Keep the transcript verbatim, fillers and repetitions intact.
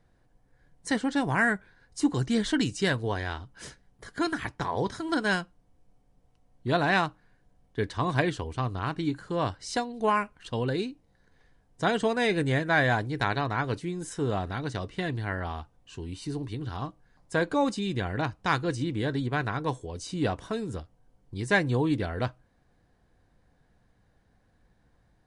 再说这玩意儿就搁电视里见过呀，他搁哪倒腾的呢？原来啊，这长海手上拿的一颗香瓜手雷。咱说那个年代呀，你打仗拿个军刺啊，拿个小片片啊，属于稀松平常。再高级一点的大哥级别的，一般拿个火器啊、喷子。你再牛一点的，